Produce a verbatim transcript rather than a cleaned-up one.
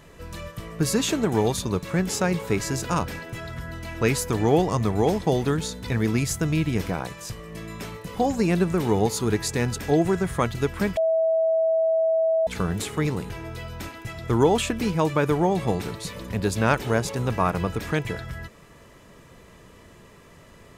Position the roll so the print side faces up. Place the roll on the roll holders and release the media guides. Pull the end of the roll so it extends over the front of the printer and turns freely. The roll should be held by the roll holders and does not rest in the bottom of the printer.